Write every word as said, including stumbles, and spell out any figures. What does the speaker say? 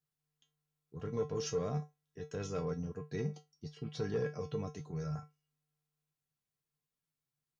Hurrengo pausoa, eta ez da baino urruti, itzultzaile automatikoa da.